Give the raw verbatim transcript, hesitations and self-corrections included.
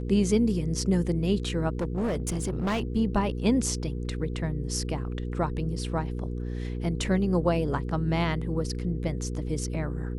These Indians know the nature of the woods as it might be by instinct, returned the scout, dropping his rifle and turning away like a man who was convinced of his error.